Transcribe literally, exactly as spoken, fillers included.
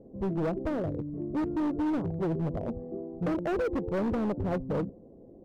The U S dollar, which is not reasonable. In order to bring down the prices,